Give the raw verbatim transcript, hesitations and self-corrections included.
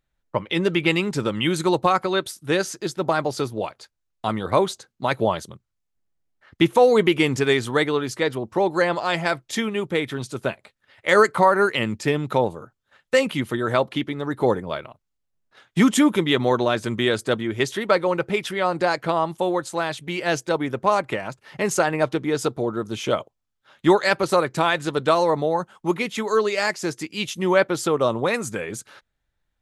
From In the Beginning to the Musical Apocalypse, this is The Bible Says What? I'm your host, Mike Wiseman. Before we begin today's regularly scheduled program, I have two new patrons to thank, Eric Carter and Tim Culver. Thank you for your help keeping the recording light on. You too can be immortalized in B S W history by going to patreon.com forward slash BSW the podcast and signing up to be a supporter of the show. Your episodic tithes of a dollar or more will get you early access to each new episode on Wednesdays,